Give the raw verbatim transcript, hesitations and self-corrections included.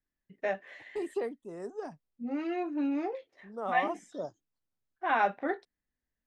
Tem certeza? Uhum. Mas, Nossa. ah, por quê?